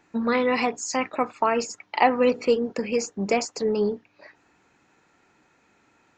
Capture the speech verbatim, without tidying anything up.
Miner had sacrificed everything to his destiny.